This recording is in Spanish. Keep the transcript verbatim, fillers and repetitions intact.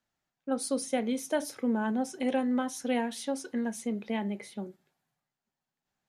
Los socialistas rumanos eran más reacios en la simple anexión.